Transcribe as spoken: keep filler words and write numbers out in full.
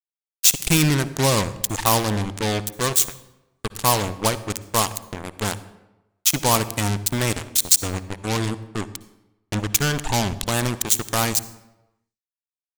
She came in at blow to Holland and Gold grocer, her collar white with froth from her breath. She bought a can of tomatoes as though it were Orient fruit, and returned home planning to surprise him.